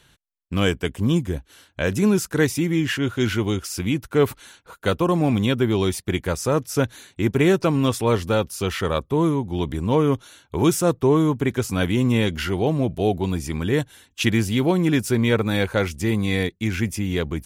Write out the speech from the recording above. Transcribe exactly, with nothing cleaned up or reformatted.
Но эта книга — один из красивейших и живых свитков, к которому мне довелось прикасаться и при этом наслаждаться широтою, глубиною, высотою прикосновения к живому Богу на земле через его нелицемерное хождение и житие-бытие.